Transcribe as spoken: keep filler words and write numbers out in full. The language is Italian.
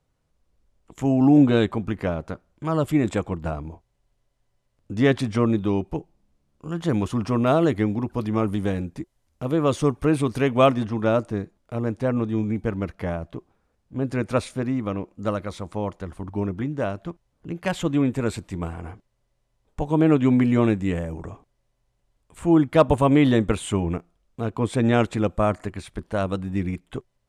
Fu lunga e complicata, ma alla fine ci accordammo. Dieci giorni dopo, leggemmo sul giornale che un gruppo di malviventi aveva sorpreso tre guardie giurate all'interno di un ipermercato mentre trasferivano dalla cassaforte al furgone blindato l'incasso di un'intera settimana, poco meno di un milione di euro. Fu il capofamiglia in persona a consegnarci la parte che spettava di diritto